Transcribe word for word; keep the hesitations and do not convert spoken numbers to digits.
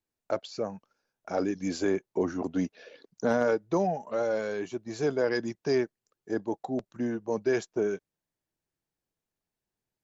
absent à l'Élysée aujourd'hui. Euh, donc, euh, je disais, la réalité est beaucoup plus modeste